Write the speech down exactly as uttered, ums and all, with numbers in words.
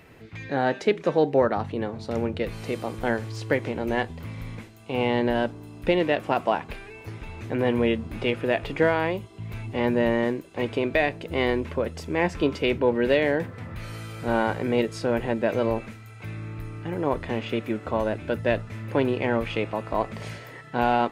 uh, taped the whole board off, you know, so I wouldn't get tape on, or spray paint on that, and uh, painted that flat black. And then waited a day for that to dry, and then I came back and put masking tape over there, uh, and made it so it had that little, I don't know what kind of shape you would call that, but that pointy arrow shape, I'll call it. Uh,